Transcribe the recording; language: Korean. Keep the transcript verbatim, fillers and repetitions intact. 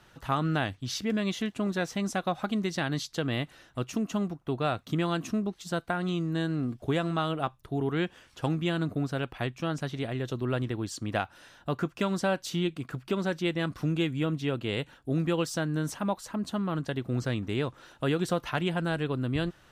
다음 날 이 십여 명의 실종자 생사가 확인되지 않은 시점에 충청북도가 김영한 충북지사 땅이 있는 고향마을 앞 도로를 정비하는 공사를 발주한 사실이 알려져 논란이 되고 있습니다. 급경사지, 급경사지에 대한 붕괴 위험 지역에 옹벽을 쌓는 삼억 삼천만 원짜리 공사인데요. 여기서 다리 하나를 건너면